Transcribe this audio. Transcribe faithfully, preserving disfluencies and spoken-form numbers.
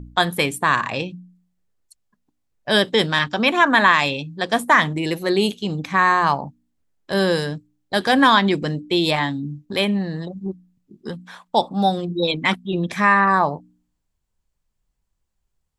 ตอนสายๆเออตื่นมาก็ไม่ทำอะไรแล้วก็สั่ง Delivery กินข้าวเออแล้วก็นอนอยู่บนเตียงเล่นเล่นมือถือหกโมงเย็นอ่ะกินข้าว